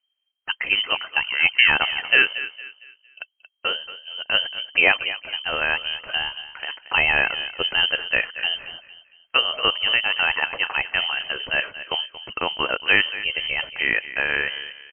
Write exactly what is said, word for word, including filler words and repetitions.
He's looking like that. Yeah, yeah. I was not there. I have my